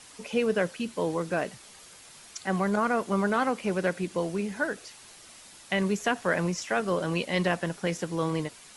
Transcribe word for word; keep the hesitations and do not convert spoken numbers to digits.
okay with our people, we're good. And we're not, when we're not okay with our people, we hurt and we suffer and we struggle and we end up in a place of loneliness.